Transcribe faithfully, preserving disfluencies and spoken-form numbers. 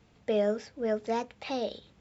bills will that pay?